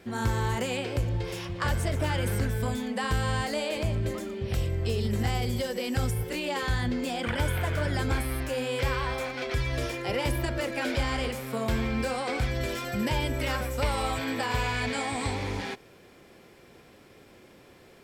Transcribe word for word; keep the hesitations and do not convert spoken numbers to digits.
Mare a cercare sul fondale il meglio dei nostri anni e resta con la maschera, resta per cambiare il fondo mentre affondano